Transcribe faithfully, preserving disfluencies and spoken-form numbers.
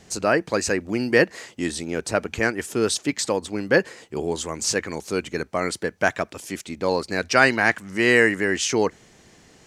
Today, place a win bet using your tab account, your first fixed odds win bet. Your horse runs second or third, you get a bonus bet back up to fifty dollars. Now, J Mac, very, very short.